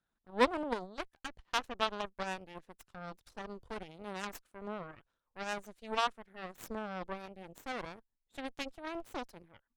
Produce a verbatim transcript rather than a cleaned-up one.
A woman will lick up half a bottle of brandy if it's called plum pudding and ask for more, whereas if you offered her a small brandy and soda, she would think you were insulting her.